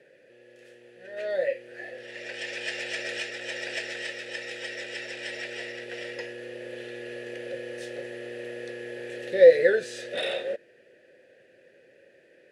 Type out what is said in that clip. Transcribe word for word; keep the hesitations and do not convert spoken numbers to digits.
Okay, here's